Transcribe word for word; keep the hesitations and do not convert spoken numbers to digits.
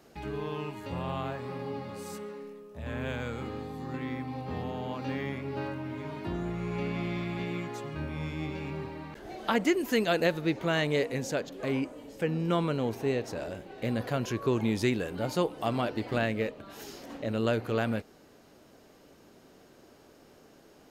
I didn't think I'd ever be playing it in such a phenomenal theatre in a country called New Zealand. I thought I might be playing it in a local amateur.